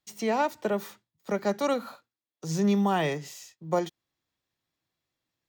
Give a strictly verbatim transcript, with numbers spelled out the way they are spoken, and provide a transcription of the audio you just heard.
Есть и авторов, про которых, занимаясь большой